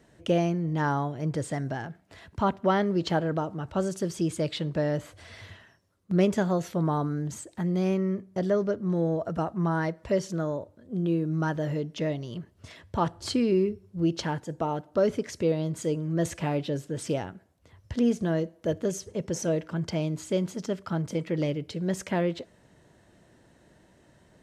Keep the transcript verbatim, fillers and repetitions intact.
again now in December. Part one, we chatted about my positive C-section birth, mental health for moms, and then a little bit more about my personal new motherhood journey. Part two, we chat about both experiencing miscarriages this year. Please note that this episode contains sensitive content related to miscarriage